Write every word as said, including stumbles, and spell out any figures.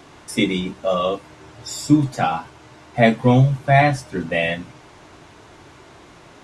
The city of Ceuta had grown faster than